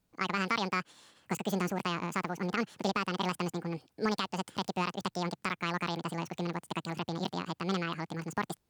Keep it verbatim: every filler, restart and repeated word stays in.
aika vähän tarjontaa, koska kysyntä on suurta ja saatavuus on mitä on. Mutta ylipäätään että erilaiset tämmöiset niin monikäyttöiset retkipyörät yhtäkkiä onkin tarakkaa ja lokariin, mitä silloin joskus kymmenen vuotta sitten kaikki halusi repiä irti ja heittää menemään ja haluttiin mahdollisimman sportista